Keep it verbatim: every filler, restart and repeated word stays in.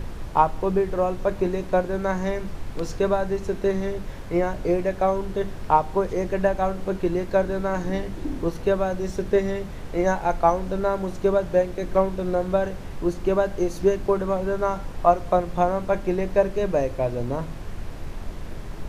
आपको विड्रॉल पर क्लिक कर देना है। उसके बाद देख सकते हैं यहाँ ऐड अकाउंट, आपको एक अकाउंट पर क्लिक कर देना है। उसके बाद देख सकते हैं यहाँ अकाउंट नाम, उसके बाद बैंक अकाउंट नंबर, उसके बाद एस बी आई कोड भर देना और कन्फर्म पर क्लिक करके बैक आ जाना।